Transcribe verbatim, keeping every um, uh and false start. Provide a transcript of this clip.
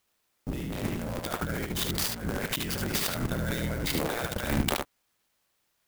Degna di nota la ricostruzione della chiesa di Santa Maria Maggiore a Trento.